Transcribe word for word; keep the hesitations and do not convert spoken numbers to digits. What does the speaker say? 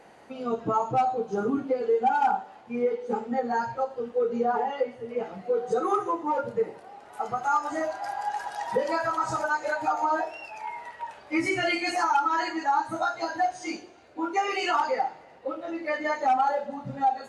और पापा को जरूर कह देना कि एक हमने लैपटॉप तुमको दिया है इसलिए हमको जरूर वो वोट दे। अब बताओ मुझे देखा तमाशा बना के रखा हुआ है। इसी तरीके से हमारे विधानसभा के अध्यक्ष जी उनके भी नहीं रहा गया, उन्होंने भी कह दिया कि हमारे बूथ में अगर